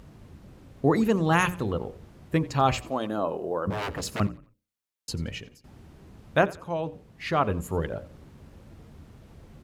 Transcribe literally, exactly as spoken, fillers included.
or even laughed a little. Think Tosh point oh or America's Funny submissions. That's called Schadenfreude.